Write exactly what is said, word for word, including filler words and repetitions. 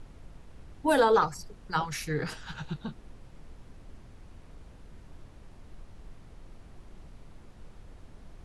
为了老师老师。